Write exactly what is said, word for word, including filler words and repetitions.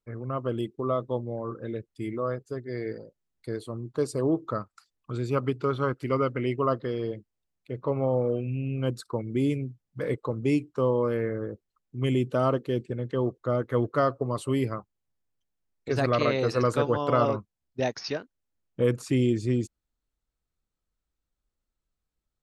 Es una película como el estilo este que, que son que se busca. No sé si has visto esos estilos de película que, que es como un ex convin- ex convicto, eh, un militar que tiene que buscar, que busca como a su hija, que se Esa la, ra- que que se es la como secuestraron. de acción. Eh, sí, sí,